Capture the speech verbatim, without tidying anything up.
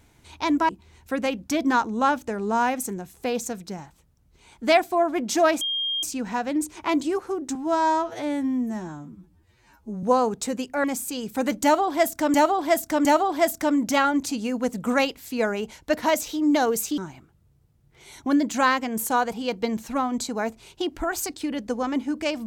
and by for they did not love their lives in the face of death. Therefore rejoice, you heavens, and you who dwell in them. Woe to the earnest sea, for the devil has come, devil has come, devil has come down to you with great fury, because he knows he time. When the dragon saw that he had been thrown to earth, he persecuted the woman who gave